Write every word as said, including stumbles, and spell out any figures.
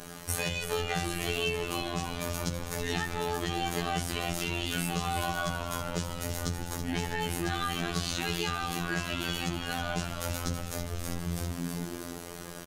Що я українка.